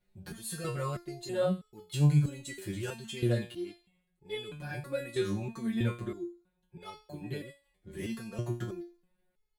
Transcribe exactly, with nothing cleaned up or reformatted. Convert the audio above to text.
దురుసుగా ప్రవర్తించిన ఉద్యోగి గురించి ఫిర్యాదు చేయడానికి నేను బ్యాంక్ మేనేజర్ రూమ్కు వెళ్ళినప్పుడు నా గుండె వేగంగా కొట్టుకుంది.